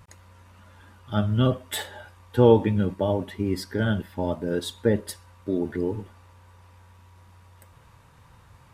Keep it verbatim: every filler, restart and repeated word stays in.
I'm not talking about his grandfather's pet poodle.